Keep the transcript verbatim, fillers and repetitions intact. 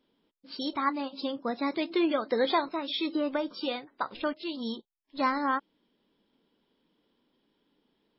齐达内前国家队队友德尚在世界杯前饱受质疑，然而